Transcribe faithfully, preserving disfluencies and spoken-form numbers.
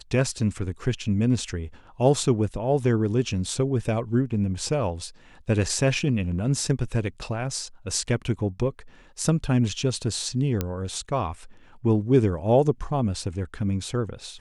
destined for the Christian ministry, also with all their religions so without root in themselves that a session in an unsympathetic class, a skeptical book, sometimes just a sneer or a scoff, will wither all the promise of their coming service.